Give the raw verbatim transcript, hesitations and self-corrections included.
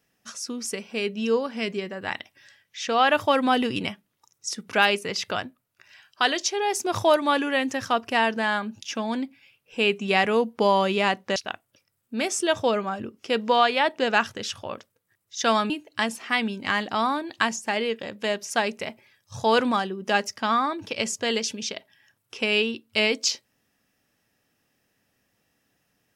خصوص هدیه و هدیه دادنه. شعار خرمالو اینه: سورپرایزش کن. حالا چرا اسم خرمالو رو انتخاب کردم؟ چون هدیه رو باید داشتم. مثل خرمالو که باید به وقتش خورد. شما میتونید از همین الان از طریق وبسایت خرمالو دات کام که اسپلش میشه K H